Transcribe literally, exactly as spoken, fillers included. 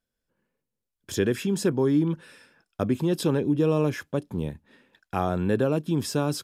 Především se bojím, abych něco neudělala špatně a nedala tím v sázce